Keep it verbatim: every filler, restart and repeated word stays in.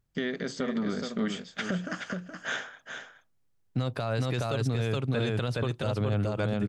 Que estornudes. Uy. No, cada vez No, que cada vez que estornude, estornude, teletransportarme a un lugar